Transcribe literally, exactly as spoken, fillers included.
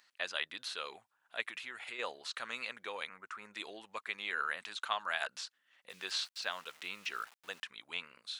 As I did so, I could hear hails coming and going between the old buccaneer and his comrades, and this sound of danger lent me wings.